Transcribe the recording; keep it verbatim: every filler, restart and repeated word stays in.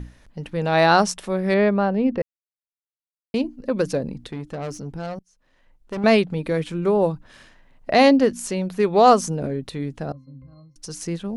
And when I asked for her money, they it was only two thousand pounds. They made me go to law, and it seemed there was no two thousand pounds to settle.